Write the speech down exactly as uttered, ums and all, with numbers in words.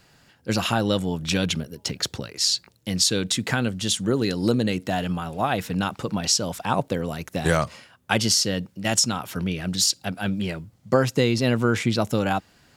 there's a high level of judgment that takes place. And so to kind of just really eliminate that in my life and not put myself out there like that, yeah. I just said, that's not for me. I'm just, I'm, I'm, you know, birthdays, anniversaries, I'll throw it out.